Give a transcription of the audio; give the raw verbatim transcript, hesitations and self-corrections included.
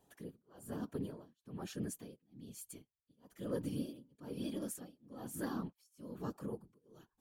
Открыв глаза, поняла, что машина стоит на месте. Я открыла дверь и не поверила своим глазам. Все вокруг было